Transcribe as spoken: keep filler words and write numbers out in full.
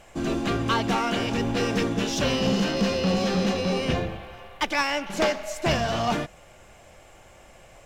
I got a hippie hippie shake. I can't sit still.